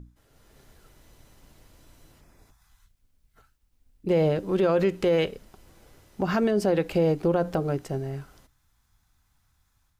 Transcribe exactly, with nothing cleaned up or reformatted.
네, 우리 어릴 때 뭐 하면서 이렇게 놀았던 거 있잖아요.